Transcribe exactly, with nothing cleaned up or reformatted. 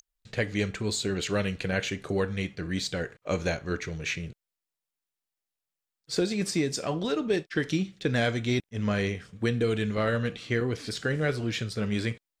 TechVM tool service running can actually coordinate the restart of that virtual machine. So as you can see, it's a little bit tricky to navigate in my windowed environment here with the screen resolutions that I'm using.